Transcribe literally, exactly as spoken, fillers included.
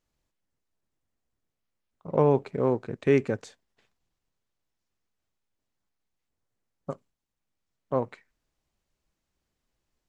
ওকে ওকে, ঠিক আছে। ওকে।